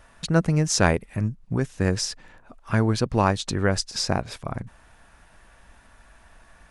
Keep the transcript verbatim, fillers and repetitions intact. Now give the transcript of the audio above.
There's nothing in sight, and with this, I was obliged to rest satisfied.